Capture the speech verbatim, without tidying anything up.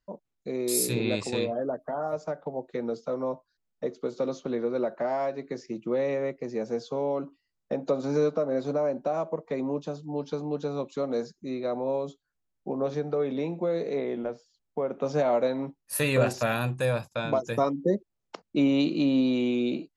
eh, la Sí, sí. comodidad de la casa, como que no está uno expuesto a los peligros de la calle, que si llueve, que si hace sol. Entonces eso también es una ventaja porque hay muchas, muchas, muchas opciones. Y digamos, uno siendo bilingüe, eh, las puertas se abren Sí, pues bastante, bastante. bastante y,